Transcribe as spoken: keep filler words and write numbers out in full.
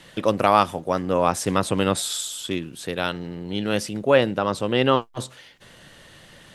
el contrabajo, cuando hace más o menos, sí, serán mil novecientos cincuenta más o menos,